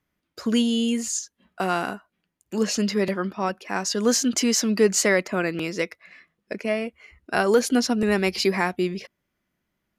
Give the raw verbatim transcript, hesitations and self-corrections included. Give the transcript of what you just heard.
please uh, listen to a different podcast or listen to some good serotonin music, okay? Uh, listen to something that makes you happy because